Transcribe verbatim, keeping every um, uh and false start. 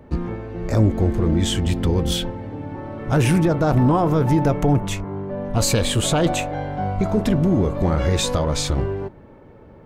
É um compromisso de todos. Ajude a dar nova vida à ponte. Acesse o site e contribua com a restauração.